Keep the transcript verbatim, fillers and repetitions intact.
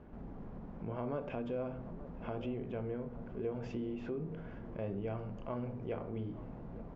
Mohamed Taji Haji Jamil Leong Yee Soo and Yang Ng Yak Whee